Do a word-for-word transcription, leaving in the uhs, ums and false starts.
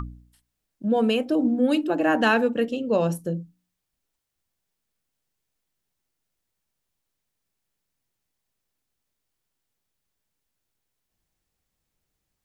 Um momento muito agradável para quem gosta.